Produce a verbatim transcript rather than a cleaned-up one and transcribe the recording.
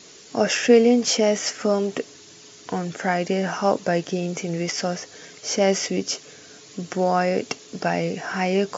Australian shares firmed on Friday, helped by gains in resources shares which buoyed by higher